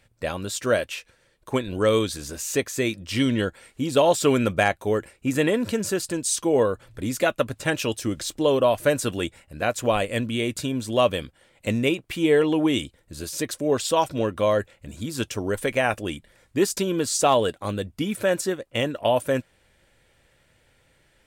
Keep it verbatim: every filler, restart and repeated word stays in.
Down the stretch, Quentin Rose is a six eight junior. He's also in the backcourt. He's an inconsistent scorer, but he's got the potential to explode offensively, and that's why N B A teams love him. And Nate Pierre-Louis is a six four sophomore guard, and he's a terrific athlete. This team is solid on the defensive and offensive.